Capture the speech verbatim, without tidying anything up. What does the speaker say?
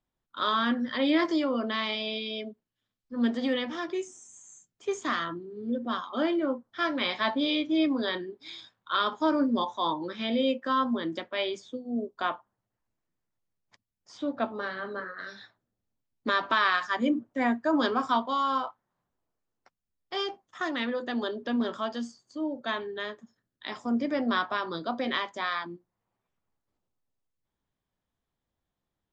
อ๋ออันนี้น่าจะอยู่ในเหมือนจะอยู่ในภาคที่สที่สามหรือเปล่าเอ้ยอยู่ภาคไหนคะที่ที่เหมือนอ่าพ่อรุ่นหัวของแฮร์รี่ก็เหมือนจะไปสู้กับสู้กับม้าหมาหมาป่าค่ะที่แต่ก็เหมือนว่าเขาก็เอ๊ะภาคไหนไม่รู้แต่เหมือนแต่เหมือนเขาจะสู้กันนะไอคนที่เป็นหมาป่าเหมือนก็เป็นอาจารย์